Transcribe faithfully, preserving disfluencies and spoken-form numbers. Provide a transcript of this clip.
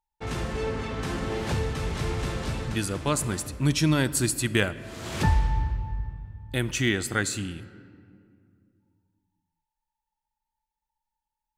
Безопасность начинается с тебя. эм че эс России.